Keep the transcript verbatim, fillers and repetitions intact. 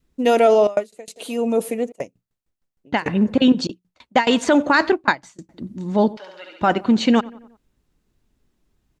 neurológicas que o meu filho tem. Tá, entendi. Daí são quatro partes. Voltando, pode continuar.